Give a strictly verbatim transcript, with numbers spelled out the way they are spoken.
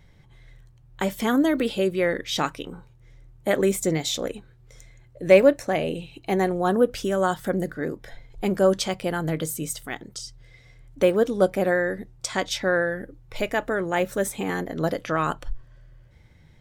I found their behavior shocking, at least initially. They would play, and then one would peel off from the group and go check in on their deceased friend. They would look at her, touch her, pick up her lifeless hand and let it drop.